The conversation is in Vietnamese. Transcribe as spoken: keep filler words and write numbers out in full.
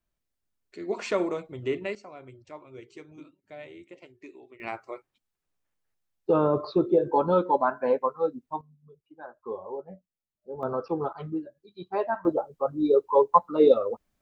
cái workshop thôi, mình đến đấy xong rồi mình cho mọi người chiêm ngưỡng cái cái thành tựu mình làm thôi. Ờ, sự kiện có nơi có bán vé, có nơi thì không, miễn phí là cửa luôn đấy. Nhưng mà nói chung là anh bây giờ ít đi phết lắm, bây giờ anh còn đi có cosplay ở